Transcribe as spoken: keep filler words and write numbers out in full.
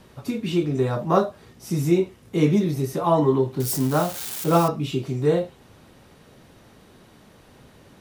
aktif bir şekilde yapmak sizi E bir vizesi alma noktasında rahat bir şekilde